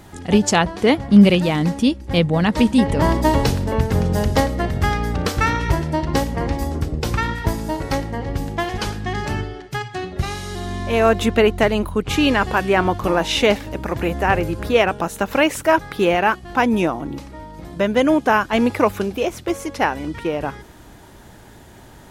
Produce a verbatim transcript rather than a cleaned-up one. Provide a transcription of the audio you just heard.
Ricette, ingredienti e buon appetito! E oggi per Italia in Cucina parliamo con la chef e proprietaria di Piera Pasta Fresca, Piera Pagnoni. Benvenuta ai microfoni di S B S Italian, Piera.